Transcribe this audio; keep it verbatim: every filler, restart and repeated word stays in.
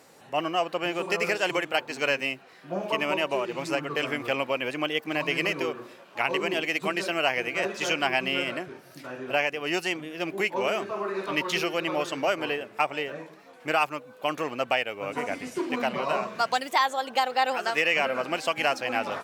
भनौँ न अब तपाईँको त्यतिखेर चाहिँ अलिक बढी प्र्याक्टिस गराएको थिएँ किनभने अब हरिवंश दाइको टेलिफिल्म खेल्नुपर्ने भएपछि मैले एक महिनादेखि नै त्यो घाँटी पनि अलिकति कन्डिसनमा राखेको थिएँ क्या चिसो नखाने होइन राखेको थिएँ अब यो चाहिँ एकदम क्विक भयो अनि चिसोको नि मौसम भयो मैले आफूले मेरो आफ्नो कन्ट्रोलभन्दा बाहिर गयो कि घाँटी त्यो कारणले गर्दा भनेपछि आज अलिक गाह्रो गाह्रो धेरै गाह्रो भएको मैले सकिरहेको छैन आज